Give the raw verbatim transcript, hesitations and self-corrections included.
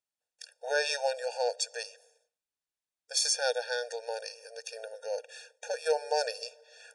where you want your heart to be. This is how to handle money in the kingdom of God. Put your money